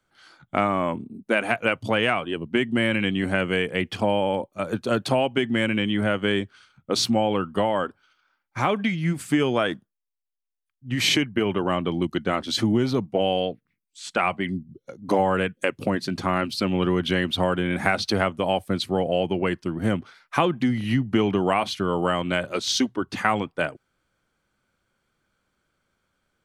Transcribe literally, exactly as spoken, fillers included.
um, that ha that play out. You have a big man, and then you have a a tall uh, a tall big man, and then you have a a smaller guard. How do you feel like you should build around a Luka Doncic, who is a ball stopping guard at, at points in time, similar to a James Harden, and has to have the offense roll all the way through him? How do you build a roster around that, a super talent that